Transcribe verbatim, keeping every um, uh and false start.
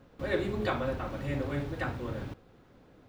เฮ้ยแต่พี่เพิ่งกลับมาจากต่างประเทศนะเว้ยไม่กักตัวเลย